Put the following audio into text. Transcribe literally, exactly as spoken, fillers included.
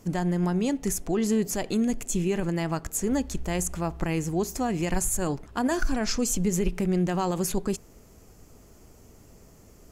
В данный момент используется инактивированная вакцина китайского производства Veracell. Она хорошо себе зарекомендовала высокой